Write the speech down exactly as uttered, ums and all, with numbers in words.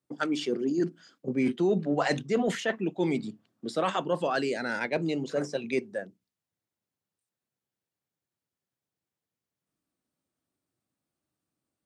محامي شرير وبيتوب وبقدمه في شكل كوميدي. بصراحة برافو عليه، انا عجبني المسلسل جدا.